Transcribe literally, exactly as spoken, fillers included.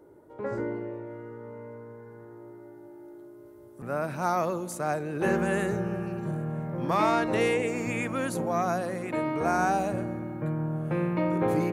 The house I live in, my neighbors white and black. The